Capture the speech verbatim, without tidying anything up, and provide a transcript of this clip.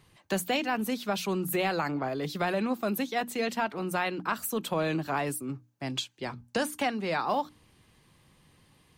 Das Date an sich war schon sehr langweilig, weil er nur von sich erzählt hat und seinen ach so tollen Reisen. Mensch, ja, das kennen wir ja auch.